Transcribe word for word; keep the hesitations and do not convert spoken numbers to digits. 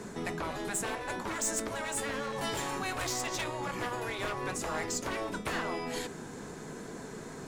The compass and the course is clear as hell. We wish that you would hurry up and strike, strike the bell.